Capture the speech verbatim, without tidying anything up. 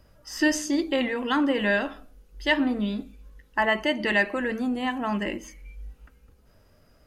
Ceux-ci élurent l'un des leurs, Pierre Minuit, à la tête de la colonie néerlandaise.